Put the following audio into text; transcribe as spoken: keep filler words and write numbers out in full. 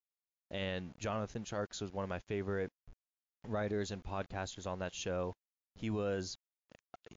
And Jonathan Tjarks was one of my favorite writers and podcasters on that show. He was